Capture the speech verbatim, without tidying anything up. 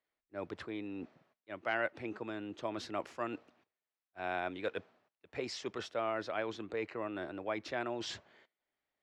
you know, between you know Barrett, Pinkelman, Thomason up front. Um, you got the, the pace superstars, Isles and Baker on the, on the wide channels.